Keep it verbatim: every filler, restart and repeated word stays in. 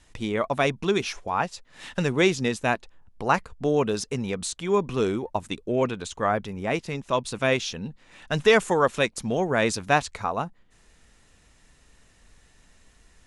here of a bluish-white, and the reason is that black borders in the obscure blue of the order described in the eighteenth observation, and therefore reflects more rays of that colour,